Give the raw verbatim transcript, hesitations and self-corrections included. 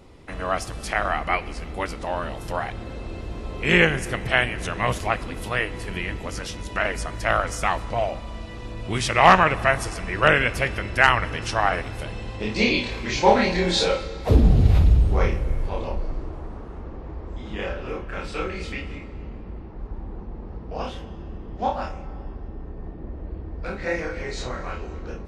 the rest of Terra about this inquisitorial threat. He and his companions are most likely fleeing to the Inquisition's base on Terra's south pole. We should arm our defenses and be ready to take them down if they try anything. Indeed, we should probably do so. Wait, hold on. Yellow Custody speaking. What? Why? Okay, okay, sorry my lord, but